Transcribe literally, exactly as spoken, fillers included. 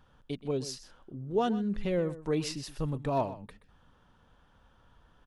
It was one pair of braces for Magog.